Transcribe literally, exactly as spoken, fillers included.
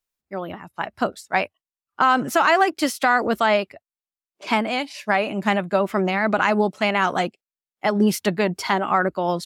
you're only gonna have five posts, right? Um, so I like to start with like ten-ish, right? And kind of go from there. But I will plan out like at least a good ten articles